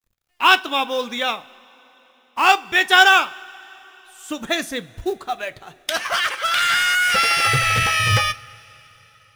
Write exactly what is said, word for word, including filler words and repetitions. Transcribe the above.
आत्मा बोल दिया, अब बेचारा सुबह से भूखा बैठा है।